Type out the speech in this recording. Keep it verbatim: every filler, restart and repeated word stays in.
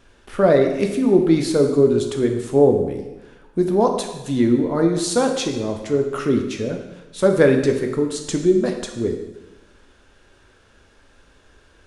Pray, if you will be so good as to inform me, with what view are you searching after a creature so very difficult to be met with?